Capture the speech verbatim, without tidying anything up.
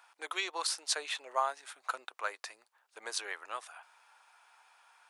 an agreeable sensation arising from contemplating the misery of another.